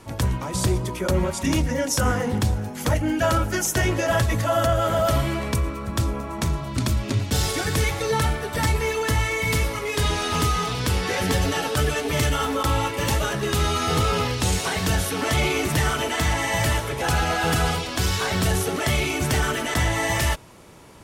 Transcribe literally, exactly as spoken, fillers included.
I seek to cure what's deep inside, frightened of this thing that I've become. It's gonna take a lot to drag me away from you. There's nothing that a hundred men or more could ever do. I bless the rains down in Africa. I bless the rains down in Africa.